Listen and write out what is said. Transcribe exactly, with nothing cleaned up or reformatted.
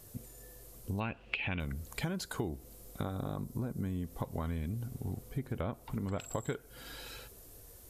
Light cannon. Cannon's cool. Um, let me pop one in. We'll pick it up, put it in my back pocket.